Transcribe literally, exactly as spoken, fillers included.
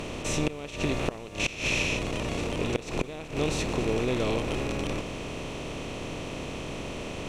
Sim, eu acho que ele crouch. Ele vai se curar? Não se curou, legal.